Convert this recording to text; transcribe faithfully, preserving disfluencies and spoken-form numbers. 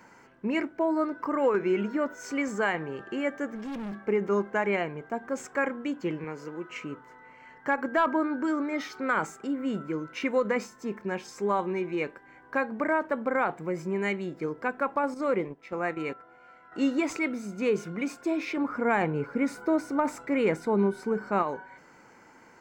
Мир полон крови, льет слезами, и этот гимн пред алтарями так оскорбительно звучит. Когда бы он был меж нас и видел, чего достиг наш славный век, как брата брат возненавидел, как опозорен человек. И если б здесь, в блестящем храме, Христос воскрес, он услыхал,